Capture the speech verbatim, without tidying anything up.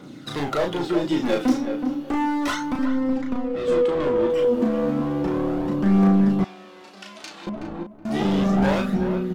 cinquante soixante-dix-neuf. Et je tourne en boucle. dix-neuf.